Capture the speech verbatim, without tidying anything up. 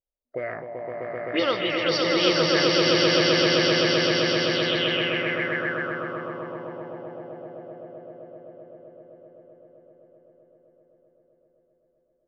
Io l'ho visto sereno.